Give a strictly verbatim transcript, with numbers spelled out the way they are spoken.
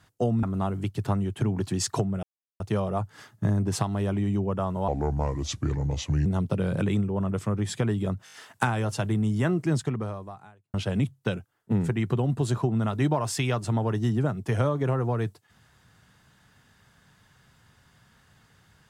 om lämnar, vilket han ju troligtvis kommer att göra. Eh, detsamma gäller ju Jordan och alla de här spelarna som är inhämtade eller inlånade från ryska ligan, är ju att så här, det ni egentligen skulle behöva är kanske en ytter. Mm. För det är ju på de positionerna, det är ju bara Sead som har varit given. Till höger har det varit